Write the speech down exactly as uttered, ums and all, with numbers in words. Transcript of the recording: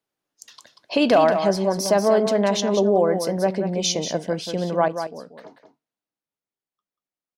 Haidar has won several international awards in recognition of her human rights work.